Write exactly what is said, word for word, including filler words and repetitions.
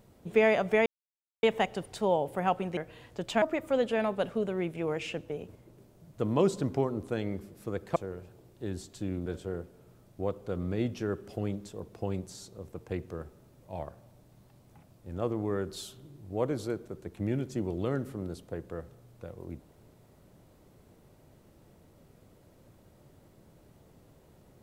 very, a very effective tool for helping the determine appropriate for the journal, but who the reviewer should be. The most important thing for the editor is to editor what the major point or points of the paper are. In other words, what is it that the community will learn from this paper that we